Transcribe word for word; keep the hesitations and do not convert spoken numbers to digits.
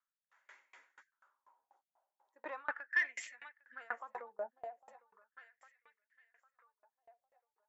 Ты прямо как Алиса, моя подруга.